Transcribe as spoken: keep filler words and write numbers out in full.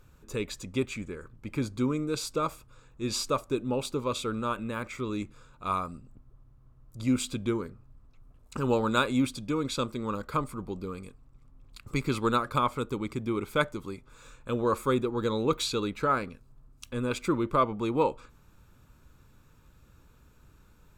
it takes to get you there, because doing this stuff is stuff that most of us are not naturally um, used to doing. And while we're not used to doing something, we're not comfortable doing it because we're not confident that we could do it effectively, and we're afraid that we're going to look silly trying it. And that's true, we probably will.